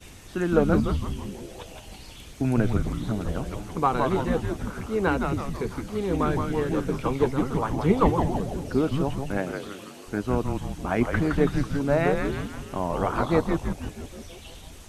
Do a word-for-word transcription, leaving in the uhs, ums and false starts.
스릴러는 부문에서도 수상을 해요. 말하자면 이제 흑인 아티스트, 흑인 음악의 어떤 경계선을 완전히 넘어섰죠. 그렇죠. 네. 그래서 마이클 잭슨의 어, 락에